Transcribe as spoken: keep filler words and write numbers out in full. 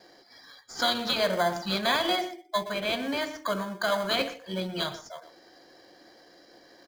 Son hierbas bienales o perennes con un caudex leñoso.